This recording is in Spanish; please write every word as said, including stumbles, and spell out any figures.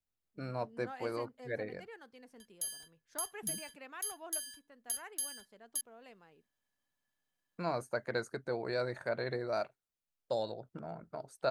No te No, el, puedo cen- el creer. cementerio no tiene sentido para mí. Yo prefería cremarlo, vos lo quisiste enterrar y bueno, será tu problema ahí. No, hasta crees que te voy a dejar heredar todo. No, no, está